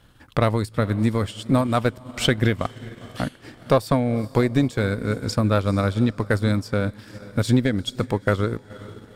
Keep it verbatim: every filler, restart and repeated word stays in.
Prawo i Sprawiedliwość no, nawet przegrywa. Tak? To są pojedyncze sondaże na razie, nie pokazujące, znaczy nie wiemy, czy to pokaże